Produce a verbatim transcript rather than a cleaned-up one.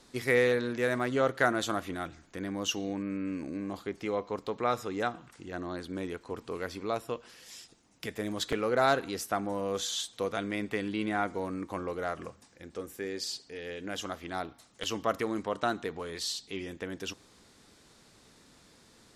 Dije, el día de Mallorca no es una final. Tenemos un, un objetivo a corto plazo ya, que ya no es medio, corto, casi plazo, que tenemos que lograr y estamos totalmente en línea con, con lograrlo. Entonces, eh, no es una final. ¿Es un partido muy importante? Pues evidentemente es un